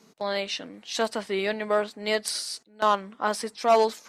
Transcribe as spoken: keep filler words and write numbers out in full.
explanation, just as the universe needs none as it travels